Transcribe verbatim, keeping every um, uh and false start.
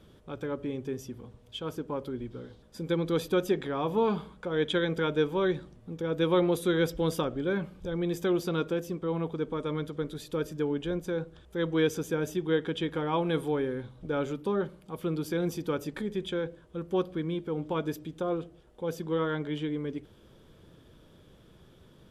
la terapie intensivă. șase paturi libere. Suntem într-o situație gravă, care cere într-adevăr, într-adevăr măsuri responsabile, iar Ministerul Sănătății, împreună cu Departamentul pentru Situații de Urgențe, trebuie să se asigure că cei care au nevoie de ajutor, aflându-se în situații critice, îl pot primi pe un pat de spital cu asigurarea îngrijirii medicale.